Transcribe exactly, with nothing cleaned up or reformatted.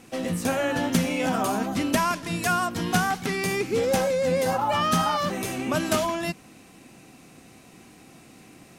It's turning me on. You knock me off my feet. My lonely